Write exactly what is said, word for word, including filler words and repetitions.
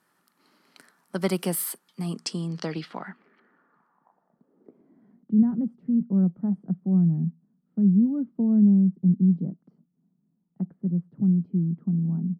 Leviticus nineteen thirty-four. Do not mistreat or oppress a foreigner, for you were foreigners in Egypt. Exodus twenty-two twenty-one.